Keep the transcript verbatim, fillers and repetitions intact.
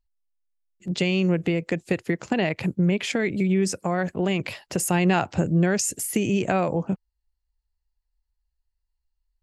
Jane would be a good fit for your clinic, make sure you use our link to sign up, Nurse C E O.